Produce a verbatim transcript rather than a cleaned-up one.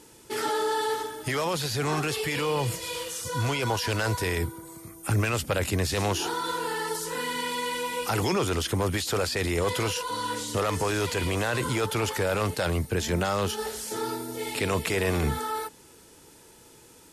Y vamos a hacer un respiro muy emocionante, al menos para quienes hemos... Algunos de los que hemos visto la serie, otros no la han podido terminar y otros quedaron tan impresionados que no quieren